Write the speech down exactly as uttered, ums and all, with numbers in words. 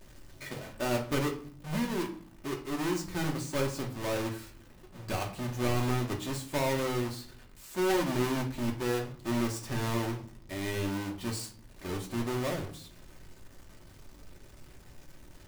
Uh, but it really, it, it is kind of a slice of life docudrama that just follows four main people in this town and just goes through their lives.